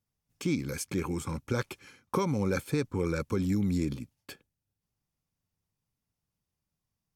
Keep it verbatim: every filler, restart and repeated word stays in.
qui est la sclérose en plaques, comme on l'a fait pour la poliomyélite.